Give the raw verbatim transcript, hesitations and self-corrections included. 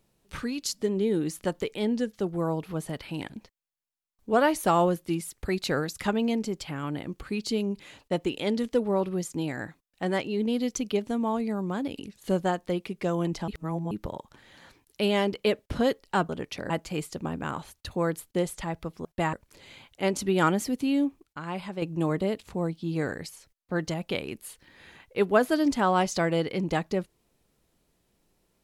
preached the news that the end of the world was at hand. What I saw was these preachers coming into town and preaching that the end of the world was near and that you needed to give them all your money so that they could go and tell Rome people. And it put a literature, a taste in my mouth towards this type of bad. And to be honest with you, I have ignored it for years, for decades. It wasn't until I started inductive